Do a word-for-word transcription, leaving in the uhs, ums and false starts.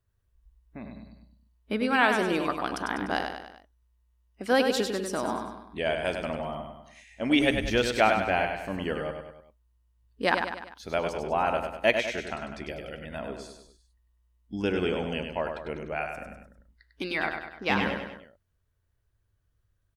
Hmm. Maybe when I was in New York one time, but I feel like it's just been so long. Yeah, it has been a while. And we had just gotten back from Europe. Yeah. So that was a lot of extra time together. I mean, that was literally only a part to go to the bathroom. In Europe, yeah. In Europe.